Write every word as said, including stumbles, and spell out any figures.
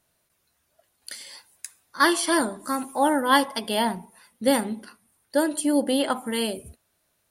I shall come all right again, then, don't you be afraid.